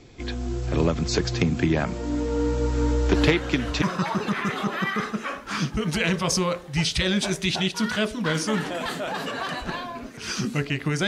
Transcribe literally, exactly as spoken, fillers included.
at eleven sixteen p m The tape continued. Einfach so, die Challenge ist, dich nicht zu treffen, weißt du? Okay, cool.